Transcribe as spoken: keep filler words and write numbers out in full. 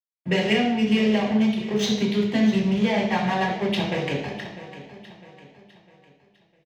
Berrehun milioi lagunek ikusi dituzten bi mila eta hamalauko txapelketak.